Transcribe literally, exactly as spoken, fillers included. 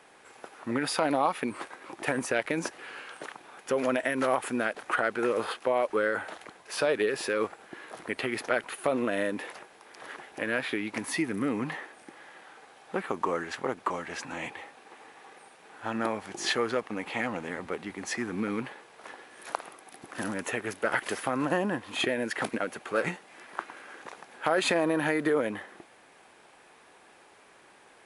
I'm gonna sign off in ten seconds. Don't want to end off in that crappy little spot where the site is, so I'm gonna take us back to Funland. And actually you can see the moon. Look how gorgeous, what a gorgeous night. I don't know if it shows up on the camera there, but you can see the moon. And I'm gonna take us back to Funland, and Shannon's coming out to play. Hi Shannon, how you doing?